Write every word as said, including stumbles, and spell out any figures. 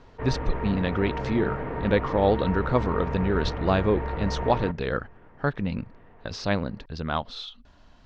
This put me in a great fear, and I crawled under cover of the nearest live oak and squatted there, hearkening, as silent as a mouse.